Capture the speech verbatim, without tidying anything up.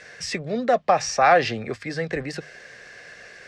Segunda passagem, eu fiz a entrevista